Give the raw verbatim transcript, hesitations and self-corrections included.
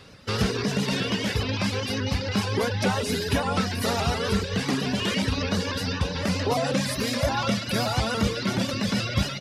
Where does it come from? What is the outcome?